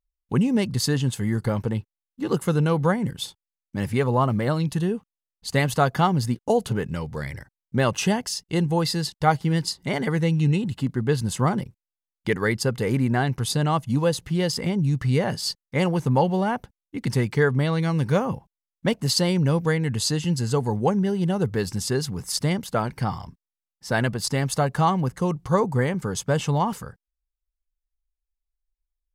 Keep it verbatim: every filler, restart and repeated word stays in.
When you make decisions for your company, you look for the no-brainers. And if you have a lot of mailing to do, Stamps dot com is the ultimate no-brainer. Mail checks, invoices, documents, and everything you need to keep your business running. Get rates up to eighty-nine percent off U S P S and U P S. And with the mobile app, you can take care of mailing on the go. Make the same no-brainer decisions as over one million other businesses with Stamps dot com. Sign up at Stamps dot com with code PROGRAM for a special offer.